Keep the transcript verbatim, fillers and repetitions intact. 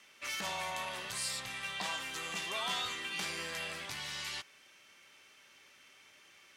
Falls on the wrong year.